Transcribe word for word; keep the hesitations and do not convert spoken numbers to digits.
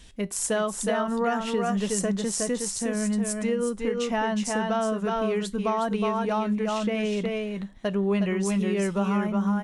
Itself down rushes into such a cistern, and still perchance above appears the body of yonder shade that winters here behind.